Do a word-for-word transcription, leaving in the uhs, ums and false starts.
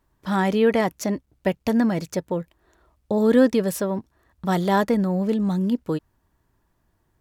ഭാര്യയുടെ അച്ഛൻ പെട്ടെന്ന് മരിച്ചപ്പോൾ ഓരോ ദിവസവും വല്ലാതെ നോവിൽ മങ്ങിപ്പോയി.